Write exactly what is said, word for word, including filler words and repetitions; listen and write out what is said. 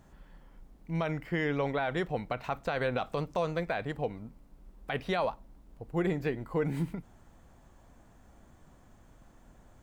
มันคือโรงแรมที่ผมประทับใจเป็นอันดับต้นๆตั้งแต่ที่ผมไปเที่ยวอ่ะผมพูดจริงๆคุณ